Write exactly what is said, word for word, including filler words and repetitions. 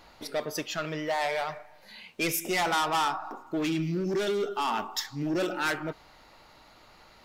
उसका प्रशिक्षण मिल जाएगा। इसके अलावा कोई मूरल आर्ट, मूरल आर्ट में